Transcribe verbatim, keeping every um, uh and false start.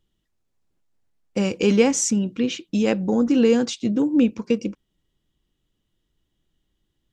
É, ele é simples e é bom de ler antes de dormir, porque, tipo,